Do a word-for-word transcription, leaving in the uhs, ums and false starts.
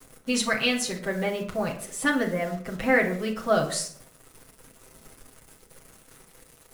These were answered from many points, some of them comparatively close.